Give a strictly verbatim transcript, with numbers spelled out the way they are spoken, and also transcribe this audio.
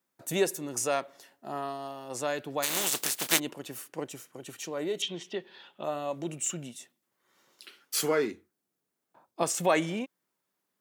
ответственных за, за эту войну, за преступления против, против, против человечности, будут судить. Свои? А свои.